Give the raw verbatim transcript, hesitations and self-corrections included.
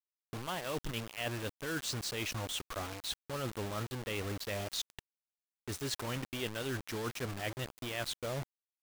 My opening added a third sensational surprise. One of the London dailies asked, "Is this going to be another Georgia Magnet fiasco?"